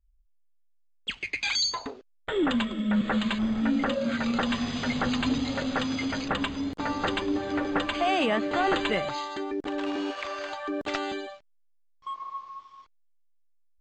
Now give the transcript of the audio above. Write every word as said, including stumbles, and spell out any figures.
Hey, a sunfish!